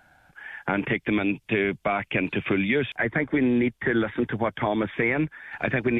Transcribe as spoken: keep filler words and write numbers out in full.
and take them into back into full use. I think we need to listen to what Tom is saying. I think we